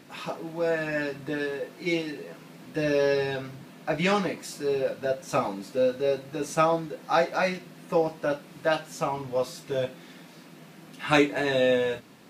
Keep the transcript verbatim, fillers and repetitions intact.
where the the avionics uh, that sounds the the the sound. I I thought that that sound was the high uh,